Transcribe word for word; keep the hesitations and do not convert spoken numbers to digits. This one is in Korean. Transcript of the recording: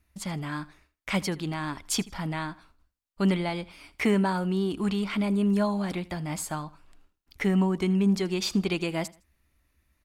자나 가족이나 지파나 오늘날 그 마음이 우리 하나님 여호와를 떠나서 그 모든 민족의 신들에게 가